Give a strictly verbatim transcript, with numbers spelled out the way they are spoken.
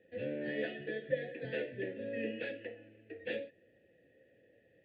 I am the best I can be.